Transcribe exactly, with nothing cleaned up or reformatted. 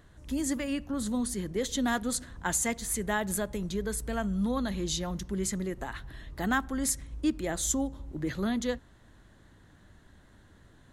quinze veículos vão ser destinados às sete cidades atendidas pela nona região de Polícia Militar: Canápolis, Ipiaçu, Uberlândia,